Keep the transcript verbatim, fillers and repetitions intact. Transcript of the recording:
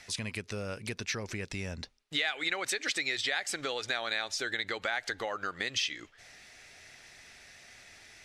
is going to get the get the trophy at the end. Yeah, well, you know what's interesting is Jacksonville has now announced they're going to go back to Gardner Minshew.